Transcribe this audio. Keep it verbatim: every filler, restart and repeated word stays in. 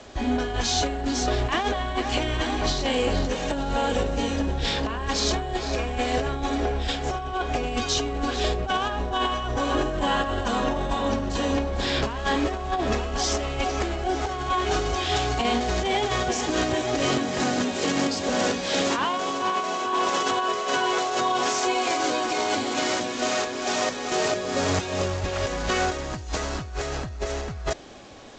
my shoes, and I can't shake the thought of you. I should get on, forget you, but why would I want to? I know we said goodbye, anything else would have been confused, but I want to see you again.